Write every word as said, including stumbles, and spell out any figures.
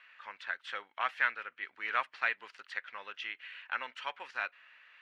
contact. So I found it a bit weird. I've played with the technology, and on top of that,